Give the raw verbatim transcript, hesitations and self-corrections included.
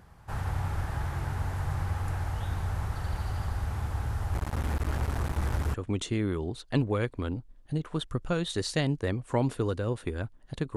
of materials and workmen, and it was proposed to send them from Philadelphia at a